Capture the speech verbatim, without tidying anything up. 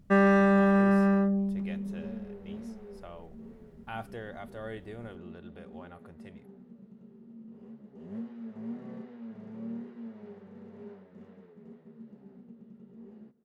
to get to Nice. So after after already doing it a little bit, why not continue?